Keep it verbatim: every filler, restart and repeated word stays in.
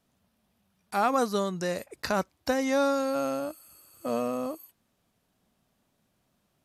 アマゾンで買ったよー。